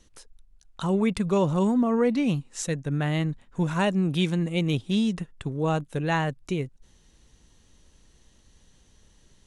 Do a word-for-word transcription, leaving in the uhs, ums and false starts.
"Are we to go home already?" said the man, who hadn't given any heed to what the lad did.